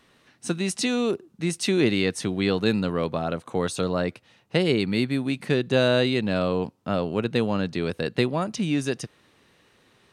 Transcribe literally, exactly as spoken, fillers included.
So these two these two idiots who wheeled in the robot, of course, are like, hey, maybe we could, uh, you know, uh, what did they want to do with it? They want to use it to